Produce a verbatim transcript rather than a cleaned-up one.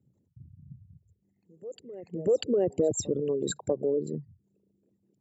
Вот мы опять вернулись к погоде.